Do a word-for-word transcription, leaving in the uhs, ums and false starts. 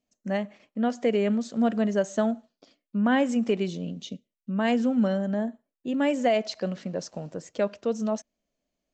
né? E nós teremos uma organização mais inteligente, mais humana e mais ética, no fim das contas, que é o que todos nós